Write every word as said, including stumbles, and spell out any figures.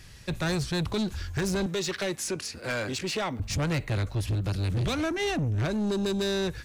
انت عايز شيء الكل هز الباجي قايد السبسي. آه. مش مش يعمل. ايش معناها كراكوس بالبرلمان؟ البرلمان